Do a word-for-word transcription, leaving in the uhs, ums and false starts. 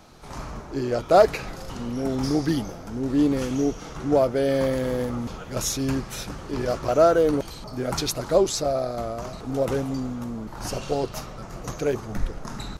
Et attaque, nous, nous vine, nous vine, nous, nous avem găsit e apărare. Din această cauză, nu avem să pot trei puncte.